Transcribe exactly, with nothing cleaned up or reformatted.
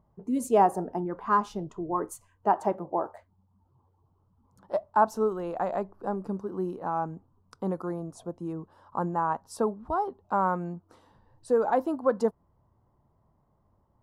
enthusiasm and your passion towards that type of work. Absolutely. I, I, I'm completely um, in agreement with you on that. So what, um, so I think what different